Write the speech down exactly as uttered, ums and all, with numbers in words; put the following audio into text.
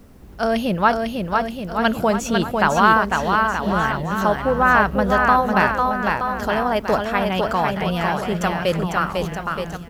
เออเห็นว่าเออเห็นว่าเห็นว่ามันควรฉีดแต่ว่าแต่ว่าเหมือนเขาพูดว่ามันจะต้องแบบแบบเขาเรียกว่าอะไรตรวจภายในก่อนอะไรเงี้ยคือจำเป็นจำเป็นจำเป็น